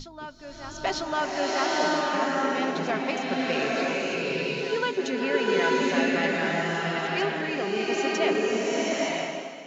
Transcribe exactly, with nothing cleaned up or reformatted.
Special love goes out. Special love goes out to whoever manages our Facebook page. If you like what you're hearing here on the Sci-Fi Guys, feel free to leave us a tip.